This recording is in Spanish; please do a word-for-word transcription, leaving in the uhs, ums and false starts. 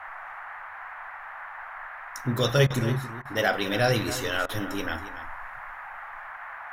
Godoy Cruz de la Primera División Argentina.